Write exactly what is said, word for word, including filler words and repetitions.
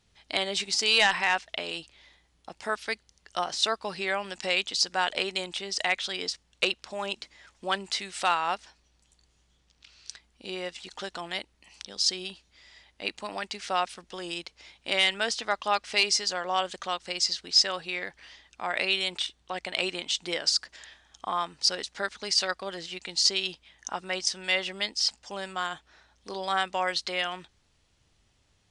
And as you can see, I have a, a perfect uh, circle here on the page. It's about eight inches. Actually, it's eight point one two five. If you click on it, you'll see eight point one two five for bleed. And most of our clock faces, or a lot of the clock faces we sell here, are eight inch, like an eight inch disc. Um, so it's perfectly circled. As you can see, I've made some measurements, pulling my little line bars down